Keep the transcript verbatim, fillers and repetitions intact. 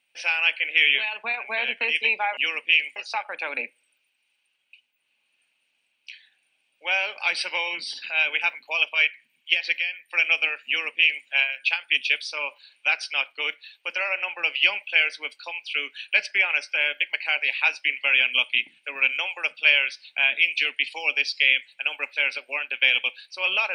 San, I can hear you. Well, where, where uh, did this leave our European soccer, Tony? Well, I suppose uh, we haven't qualified yet again for another European uh, championship, so that's not good. But there are a number of young players who have come through. Let's be honest, uh, Mick McCarthy has been very unlucky. There were a number of players uh, injured before this game, a number of players that weren't available. So a lot of